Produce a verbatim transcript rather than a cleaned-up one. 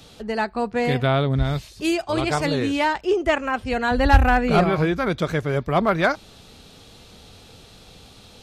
de la COPE. ¿Qué tal? Buenas. Y hoy Hola, es Carles. El Día Internacional de la Radio. Carles, ¿allí te han hecho jefe de programas ya?